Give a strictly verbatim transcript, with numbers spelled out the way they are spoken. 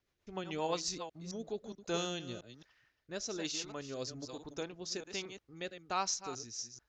leishmaniose mucocutânea. Nessa leishmaniose mucocutânea você tem metástases